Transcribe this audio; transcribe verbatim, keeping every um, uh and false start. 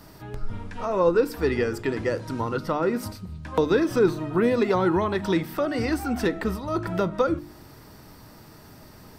Oh well, this video is gonna get demonetized. Well, this is really ironically funny, isn't it? Cause look, the boat